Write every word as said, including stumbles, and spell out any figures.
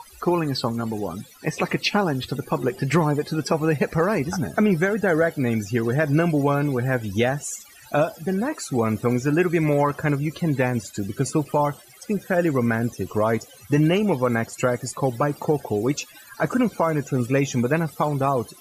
calling a song number one. It's like a challenge to the public to drive it to the top of the hit parade, isn't it? I mean, very direct names here. We have number one, we have Yes. Uh, the next one, Tom, is a little bit more kind of you can dance to, because so far it's been fairly romantic, right? The name of our next track is called By Coco, which I couldn't find a translation, but then I found out